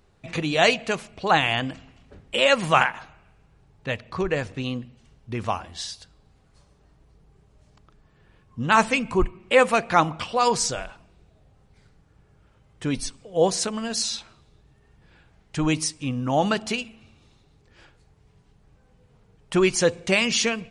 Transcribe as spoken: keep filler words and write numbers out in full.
creative plan ever that could have been devised. Nothing could ever come closer to its awesomeness, to its enormity, to its attention